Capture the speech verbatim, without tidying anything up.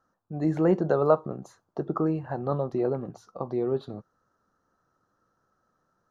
These later developments typically had none of the elements of the original.